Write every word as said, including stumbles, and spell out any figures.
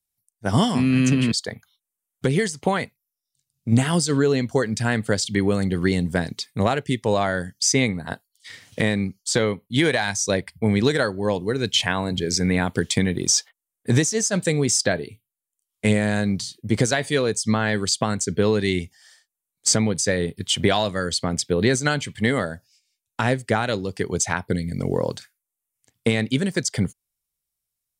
Oh, mm. that's interesting. But here's the point. Now's a really important time for us to be willing to reinvent. And a lot of people are seeing that. And so you had asked, like, when we look at our world, what are the challenges and the opportunities? This is something we study. And because I feel it's my responsibility, some would say it should be all of our responsibility. As an entrepreneur, I've got to look at what's happening in the world. And even if it's conf-